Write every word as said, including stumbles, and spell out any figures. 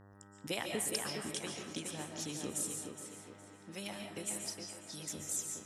Wer ist eigentlich dieser Jesus? Wer ist Jesus?